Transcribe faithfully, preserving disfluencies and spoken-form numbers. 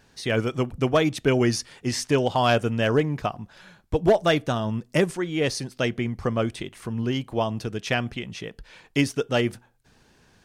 You know, the, the, the wage bill is is still higher than their income. But what they've done every year since they've been promoted from League One to the Championship is that they've